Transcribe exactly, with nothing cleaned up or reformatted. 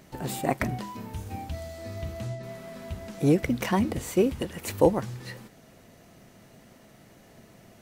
a second. You can kind of see that it's forked.